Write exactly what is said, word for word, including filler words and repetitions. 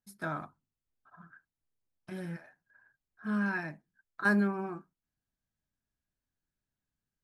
した。ええ、はい。あの、